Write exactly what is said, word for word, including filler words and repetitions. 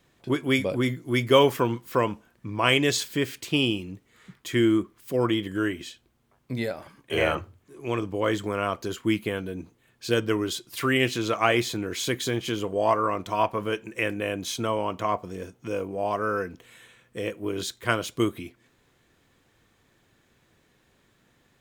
We we, we we go from from minus fifteen to forty degrees. Yeah. And yeah. One of the boys went out this weekend and said there was three inches of ice and there's six inches of water on top of it, and, and then snow on top of the the water, and it was kind of spooky.